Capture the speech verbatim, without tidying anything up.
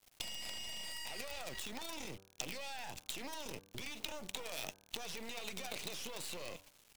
Алло, Тимур! Алло, Тимур! Бери трубку! Тоже мне олигарх нашелся!